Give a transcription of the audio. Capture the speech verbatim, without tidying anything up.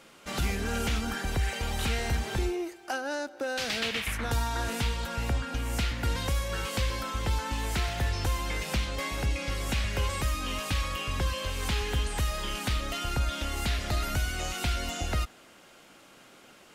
You can be a butterfly.